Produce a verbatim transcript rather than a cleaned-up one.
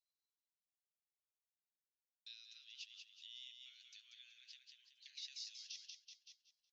Exatamente. E tem uma galera que acha essa ótima.